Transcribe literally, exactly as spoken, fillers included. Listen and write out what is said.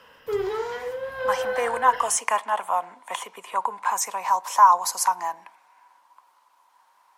Mae hi'n byw yn agos i Gaernarfon, felly bydd hi o gwmpas i roi help llaw os oes angen.